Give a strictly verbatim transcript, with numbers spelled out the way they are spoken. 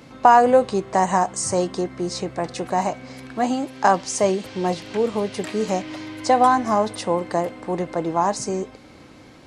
पागलों की तरह सई के पीछे पड़ चुका है। वहीं अब सई मजबूर हो चुकी है जवान हाउस छोड़कर पूरे परिवार से